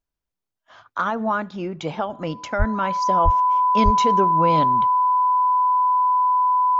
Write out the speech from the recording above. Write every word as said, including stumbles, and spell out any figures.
I want you to help me turn myself into the wind.